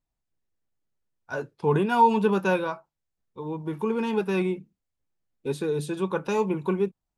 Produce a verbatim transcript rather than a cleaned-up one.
अ, थोड़ी ना वो मुझे बताएगा, वो बिल्कुल भी नहीं बताएगी। ऐसे ऐसे जो करता है वो बिल्कुल भी